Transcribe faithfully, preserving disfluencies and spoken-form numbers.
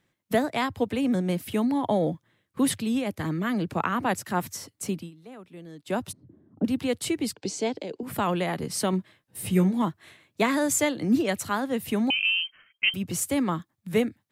Hvad er problemet med fjumreår? Husk lige, at der er mangel på arbejdskraft til de lavtlønnede jobs, og de bliver typisk besat af ufaglærte som fjumre. Jeg havde selv niogtredive fjumre. Vi bestemmer, hvem